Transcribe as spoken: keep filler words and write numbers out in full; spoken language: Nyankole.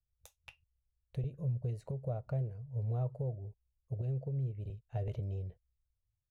Turi omu kwezi kw'okwakana omwaka ogu ogw'enkumi ibiri abiri niina.